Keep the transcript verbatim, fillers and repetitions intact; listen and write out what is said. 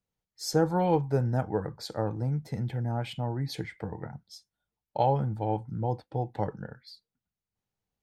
Several of the networks are linked to international research programs, all involve multiple partners.